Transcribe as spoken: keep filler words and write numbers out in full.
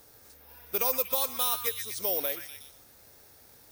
that on the bond markets this morning,